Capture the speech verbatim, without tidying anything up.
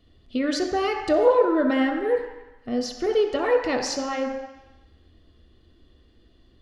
Here's a back door, remember? It's pretty dark outside.